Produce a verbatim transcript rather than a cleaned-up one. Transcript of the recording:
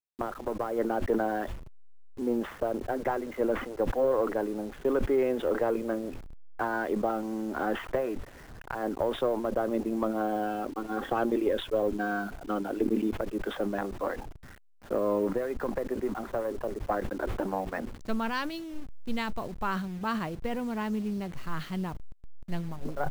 mga kababayan natin na minsan uh, galing sila Singapore or galing ng Philippines or galing ng uh, ibang uh, state. And also madami ding mga mga family as well na ano na lumilipat dito sa Melbourne. So very competitive ang sa rental department at the moment. So maraming pinapaupahang bahay pero marami ding naghahanap ng mauupahan.